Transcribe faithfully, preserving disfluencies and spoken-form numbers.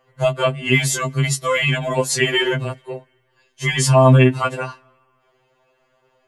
각각 예수 그리스도의 이름으로 세례를 받고 죄사함을 받으라.